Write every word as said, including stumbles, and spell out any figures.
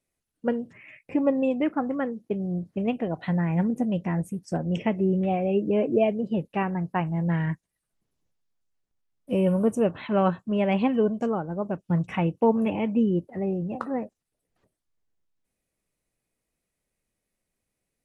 มันคือมันมีด้วยความที่มันเป็นเป็นเรื่องเกี่ยวกับทนายแล้วมันจะมีการสืบสวนมีคดีมีอะไรเยอะแยะมีเหตุการณ์ต่างๆนานาเออมันก็จะแบบเรามีอะไรให้ลุ้นตลอดแล้วก็แบบเหมือนไขปมในอดีตอะไรอย่างเงี้ยด้วย